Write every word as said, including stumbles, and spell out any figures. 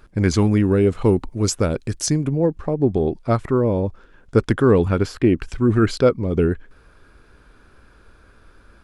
and his only ray of hope was that it seemed more probable, after all, that the girl had escaped through her stepmother